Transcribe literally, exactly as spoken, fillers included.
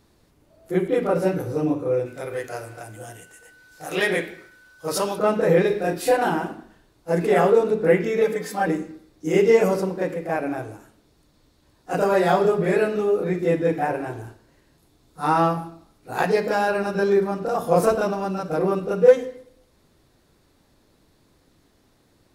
Fifty percent ಹೊಸ ಮುಖಗಳನ್ನು ತರಬೇಕಾದಂಥ ಅನಿವಾರ್ಯತೆ ಇದೆ. ತರಲೇಬೇಕು. ಹೊಸ ಮುಖ ಅಂತ ಹೇಳಿದ ತಕ್ಷಣ ಅದಕ್ಕೆ ಯಾವುದೋ ಒಂದು ಕ್ರೈಟೀರಿಯಾ ಫಿಕ್ಸ್ ಮಾಡಿ ಏಜೇ ಹೊಸ ಮುಖಕ್ಕೆ ಕಾರಣ ಅಲ್ಲ, ಅಥವಾ ಯಾವುದೋ ಬೇರೊಂದು ರೀತಿಯದ್ದೇ ಕಾರಣ ಅಲ್ಲ. ಆ ರಾಜಕಾರಣದಲ್ಲಿರುವಂಥ ಹೊಸತನವನ್ನು ತರುವಂಥದ್ದೇ